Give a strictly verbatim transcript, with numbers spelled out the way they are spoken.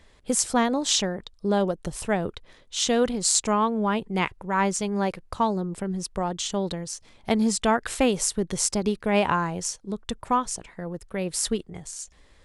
His flannel shirt, low at the throat, showed his strong white neck rising like a column from his broad shoulders, and his dark face with the steady gray eyes looked across at her with grave sweetness.